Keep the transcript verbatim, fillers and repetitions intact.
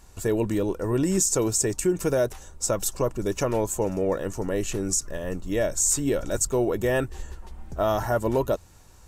they will be released, so stay tuned for that. Subscribe to the channel for more informations, and yeah, see ya. Let's go again, uh, have a look at